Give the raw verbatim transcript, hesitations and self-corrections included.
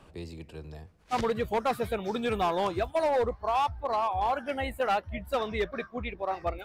பேசிக்கிட்டு இருந்தேன். முடிஞ்சு போட்டோ செஷன் முடிஞ்சிருந்தாலும் எவ்வளவு ஒரு ப்ராப்பரா ஆர்கனைஸ்டா கிட்ஸை வந்து எப்படி கூட்டிட்டு போறாங்க பாருங்க.